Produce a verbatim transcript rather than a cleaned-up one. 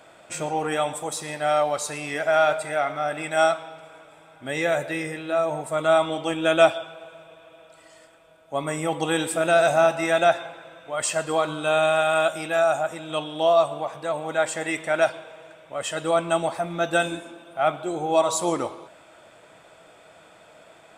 شرور أنفسنا وسيئات أعمالنا، من يهديه الله فلا مضل له ومن يضلل فلا هادي له، وأشهد أن لا إله إلا الله وحده لا شريك له، وأشهد أن محمدًا عبده ورسوله.